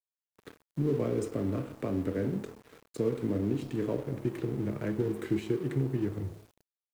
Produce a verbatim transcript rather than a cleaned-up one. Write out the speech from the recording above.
Nur weil es beim Nachbarn brennt, sollte man nicht die Rauchentwicklung in der eigenen Küche ignorieren.